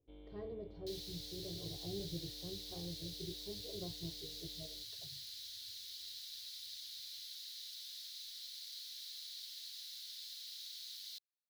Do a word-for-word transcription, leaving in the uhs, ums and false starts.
Keine metallischen Federn oder ähnliche Bestandteile, welche die Pumpe im Waschmaschinen gefährden können.